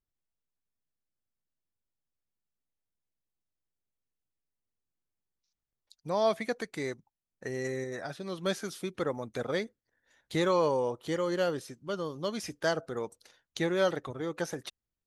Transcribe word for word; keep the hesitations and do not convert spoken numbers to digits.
No, fíjate que eh, hace unos meses fui, pero a Monterrey. Quiero, quiero ir a visitar, bueno, no visitar, pero quiero ir al recorrido que hace el Che.